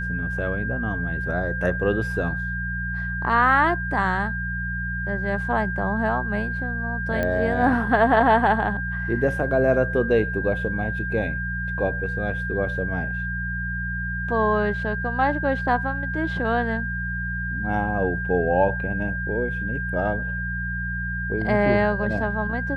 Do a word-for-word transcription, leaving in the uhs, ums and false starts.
Se não saiu ainda não, mas vai, tá em produção. Ah, tá. Eu já ia falar, então realmente eu não tô em dia, É. não. E dessa galera toda aí, tu gosta mais de quem? De qual personagem tu gosta mais? Poxa, o que eu mais gostava me deixou, né? Ah, o Paul Walker, né? Poxa, nem fala. Foi muito É, eu bom, né? gostava muito